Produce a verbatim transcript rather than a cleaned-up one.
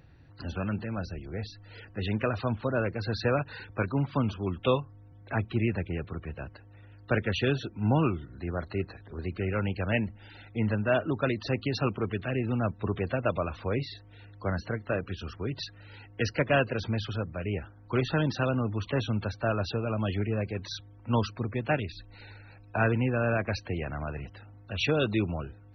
Sonen temes de lloguers, de gent que la fan fora de casa seva perquè un fons voltor ha adquirit aquella propietat. Perquè això és molt divertit, ho dic irònicament, intentar localitzar qui és el propietari d'una propietat a Palafolls quan es tracta de pisos buits. És que cada tres mesos et varia. Curiosament, saben vostès on està la seu de la majoria d'aquests nous propietaris? A Avenida de la Castellana, a Madrid. Això et diu molt.